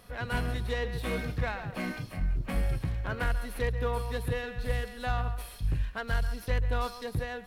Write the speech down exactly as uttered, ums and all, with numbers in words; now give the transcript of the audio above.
And not the dread shouldn't cry. And not to set up yourself dreadlocks. And not to set up yourself